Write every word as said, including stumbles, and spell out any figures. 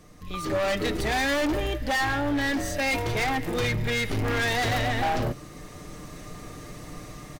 He's going to turn me down and say, can't we be friends?